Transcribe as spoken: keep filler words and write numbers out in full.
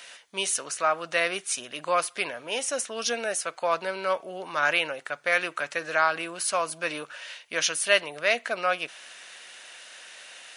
Misa u slavu Devici ili Gospina misa služena je svakodnevno u Marijinoj kapeli u katedrali u Salisburyu. Još od srednjeg veka mnogi